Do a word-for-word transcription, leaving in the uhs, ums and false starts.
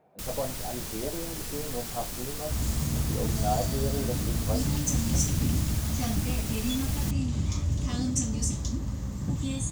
Ich habe auch nicht alle Serien gesehen, nur ein paar Filme. Die Originalserie, deswegen weiß ich nicht.